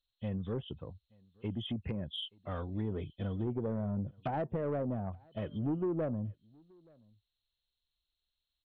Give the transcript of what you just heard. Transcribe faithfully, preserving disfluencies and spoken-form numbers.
and versatile, A B C pants are really in a league of their own. Buy a pair right now at Lululemon